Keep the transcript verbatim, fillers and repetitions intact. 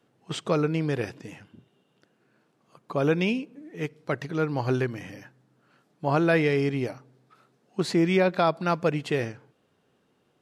उस कॉलोनी में रहते हैं। कॉलोनी एक पर्टिकुलर मोहल्ले में है, मोहल्ला या एरिया, उस एरिया का अपना परिचय है।